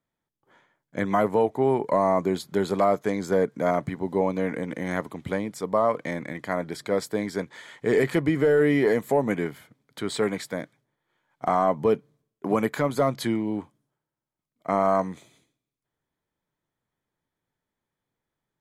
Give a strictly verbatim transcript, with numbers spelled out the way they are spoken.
In my vocal, uh, there's there's a lot of things that uh, people go in there and, and have complaints about and, and kind of discuss things. And it, it could be very informative to a certain extent. Uh, but when it comes down to... Um,